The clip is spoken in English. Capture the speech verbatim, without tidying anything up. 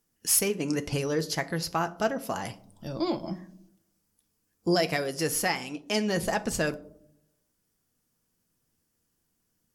saving the Taylor's checker spot butterfly. Oh. Mm. Like I was just saying, in this episode,